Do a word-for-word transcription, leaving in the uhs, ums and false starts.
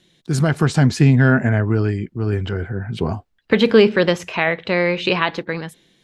This is my first time seeing her, and I really, really enjoyed her as well. Particularly for this character, she had to bring this